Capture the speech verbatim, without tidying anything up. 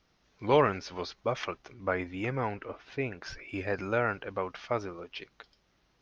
Lawrence was baffled by the amount of things he had learned about fuzzy logic.